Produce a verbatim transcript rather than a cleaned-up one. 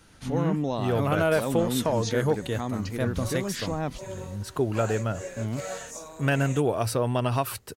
Mm. Han hade Forshaga i Hockeyettan femton sexton. En skola det med. Mm. Men ändå, alltså om man har haft